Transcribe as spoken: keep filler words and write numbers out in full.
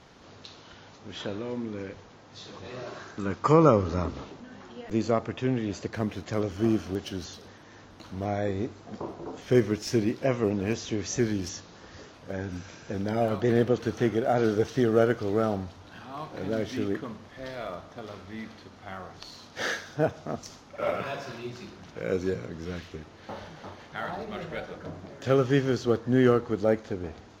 Shalom lekol haolam. These opportunities to come to Tel Aviv, which is my favorite city ever in the history of cities, and and now I've been able to take it out of the theoretical realm. How can and actually we compare Tel Aviv to Paris? That's an easy comparison. Yes, yeah, exactly. Paris is much better. Tel Aviv is what New York would like to be.